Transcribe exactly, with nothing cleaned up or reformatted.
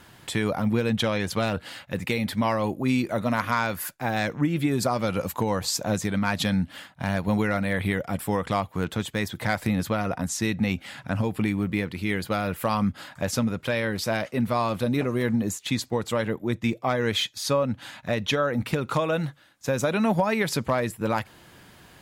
to and will enjoy as well at the game tomorrow. We are going to have uh, reviews of it, of course, as you'd imagine, uh, when we're on air here at four o'clock. We'll touch base with Kathleen as well and Sydney, and hopefully we'll be able to hear as well from uh, some of the players uh, involved. And Neil O'Riordan is chief sports writer with the Irish Sun. Uh, Ger in Kilcullen says, I don't know why you're surprised at the lack